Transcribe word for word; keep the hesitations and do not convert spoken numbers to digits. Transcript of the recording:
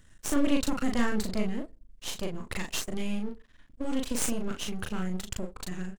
Somebody took her down to dinner. She did not catch the name, nor did he seem much inclined to talk to her.